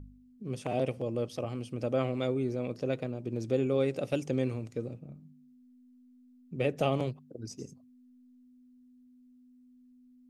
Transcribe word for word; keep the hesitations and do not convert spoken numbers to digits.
مش عارف والله بصراحة، مش متابعهم قوي زي ما قلت لك. انا بالنسبة لي اللي هو ايه، اتقفلت منهم كده، بعدت عنهم خالص يعني.